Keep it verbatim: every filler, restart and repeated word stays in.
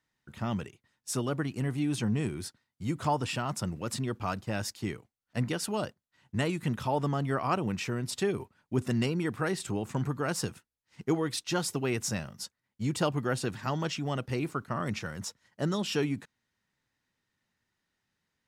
For comedy, celebrity interviews, or news, you call the shots on what's in your podcast queue. And guess what? Now you can call them on your auto insurance too, with the Name Your Price tool from Progressive. It works just the way it sounds. You tell Progressive how much you want to pay for car insurance, and they'll show you.